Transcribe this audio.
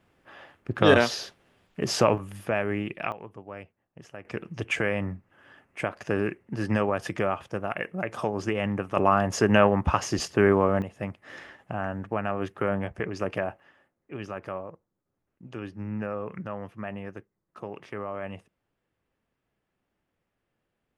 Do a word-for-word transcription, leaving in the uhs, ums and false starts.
because yeah. it's sort of very out of the way. It's like the train track that there's nowhere to go after that. It like holds the end of the line, so no one passes through or anything. And when I was growing up, it was like a, it was like a, there was no no one from any other culture or anything